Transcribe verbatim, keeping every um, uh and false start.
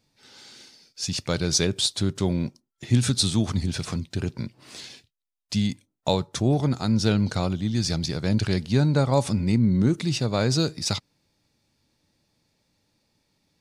sich bei der Selbsttötung Hilfe zu suchen, Hilfe von Dritten. Die Autoren Anselm, Carle, Lilie, Sie haben sie erwähnt, reagieren darauf und nehmen möglicherweise, ich sage